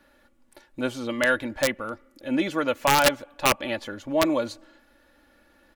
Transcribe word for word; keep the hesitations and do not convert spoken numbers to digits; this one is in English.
This is an American paper, and these were the five top answers. One was